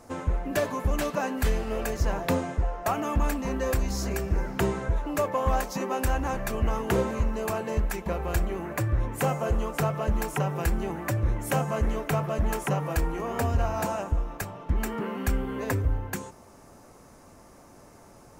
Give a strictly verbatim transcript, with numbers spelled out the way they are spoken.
ndekufuna kanjeno lesha bano mandinde wishinga ngopo wachibangana tuna wemine waleti kabanyo sabanyo kabanyo sabanyo sabanyo kabanyo sabanyora.